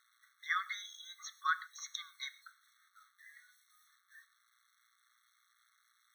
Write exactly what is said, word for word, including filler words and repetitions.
Beauty is but skin deep.